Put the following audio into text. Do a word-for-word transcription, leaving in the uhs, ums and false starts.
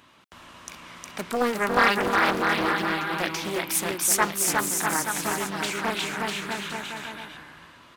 The boy reminded my mind that he had said something about finding treasure.